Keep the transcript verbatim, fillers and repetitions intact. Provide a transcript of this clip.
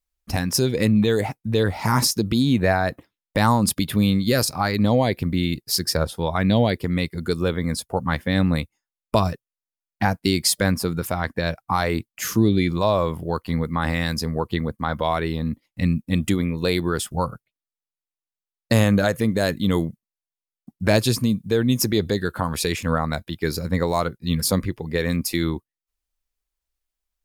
intensive. And there, there has to be that balance between, yes, I know I can be successful. I know I can make a good living and support my family, but at the expense of the fact that I truly love working with my hands and working with my body and, and, and doing laborious work. And I think that, you know, that just need, there needs to be a bigger conversation around that, because I think a lot of, you know, some people get into